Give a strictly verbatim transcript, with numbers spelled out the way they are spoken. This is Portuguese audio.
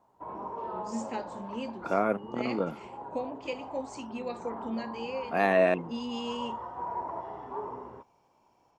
dos Estados Unidos, Caramba. né? Como que ele conseguiu a fortuna dele. É. E